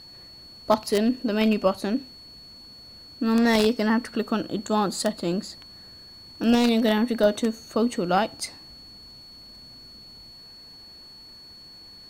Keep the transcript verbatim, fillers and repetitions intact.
button, the menu button, and on there you're going to have to click on advanced settings, and then you're going to have to go to photo light,